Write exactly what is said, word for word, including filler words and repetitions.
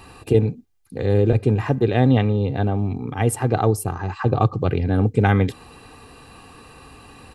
لكن آه، لكن لحد الآن يعني أنا م- عايز حاجة أوسع، حاجة أكبر. يعني أنا ممكن أعمل